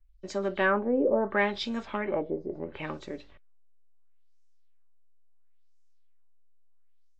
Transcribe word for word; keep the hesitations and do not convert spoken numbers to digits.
until the boundary or a branching of hard edges is encountered.